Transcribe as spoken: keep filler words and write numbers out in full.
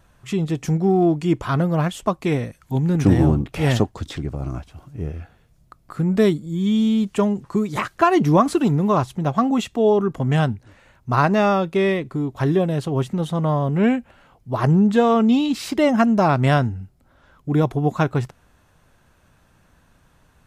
혹시 이제 중국이 반응을 할 수밖에 없는데요. 중국은 계속 예. 거칠게 반응하죠. 예. 근데 이 좀 그 약간의 뉘앙스는 있는 것 같습니다. 황구십오를 보면 만약에 그 관련해서 워싱턴 선언을 완전히 실행한다면 우리가 보복할 것이다.